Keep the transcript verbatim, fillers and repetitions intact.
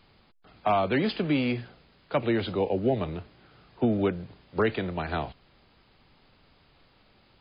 Uh, there used to be, a couple of years ago, a woman who would break into my house.